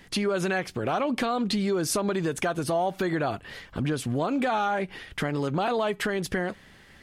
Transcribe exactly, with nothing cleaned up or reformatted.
to you as an expert. I don't come to you as somebody that's got this all figured out. I'm just one guy trying to live my life transparent.